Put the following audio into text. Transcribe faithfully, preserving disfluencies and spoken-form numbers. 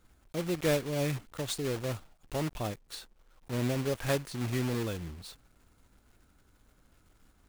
Over the gateway, across the river, upon pikes, were a number of heads and human limbs.